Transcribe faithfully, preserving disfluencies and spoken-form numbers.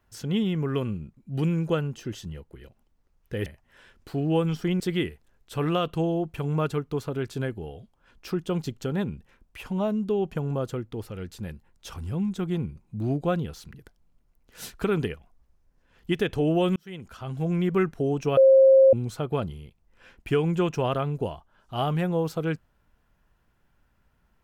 스니 물론 문관 출신이었고요. 대신 부원수인 즉이 전라도 병마절도사를 지내고 출정 직전엔 평안도 병마절도사를 지낸 전형적인 무관이었습니다. 그런데요, 이때 도원수인 강홍립을 보조한 공사관이 병조좌랑과 암행어사를